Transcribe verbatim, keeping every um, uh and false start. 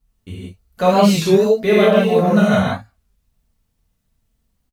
गावनि जिउखौ बेबादि बरननाङा।